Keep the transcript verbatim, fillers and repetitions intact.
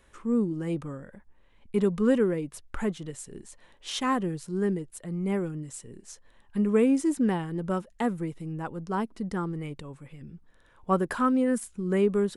true laborer. It obliterates prejudices, shatters limits and narrownesses, and raises man above everything that would like to dominate over him, while the communist labors